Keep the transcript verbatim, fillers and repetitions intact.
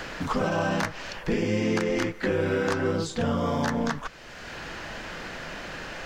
cry. Big girls don't